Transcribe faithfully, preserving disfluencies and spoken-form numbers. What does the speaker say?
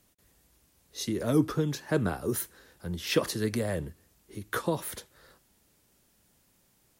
She opened her mouth and shut it again. He coughed.